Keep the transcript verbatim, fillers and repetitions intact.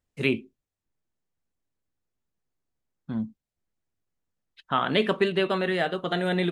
Three. हम्म। हाँ नहीं, कपिल देव का मेरे याद है, पता नहीं अनिल